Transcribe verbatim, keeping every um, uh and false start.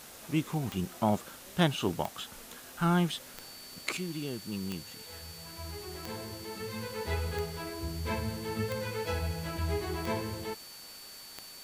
recording of Pencilbox, Hives, cue the opening music.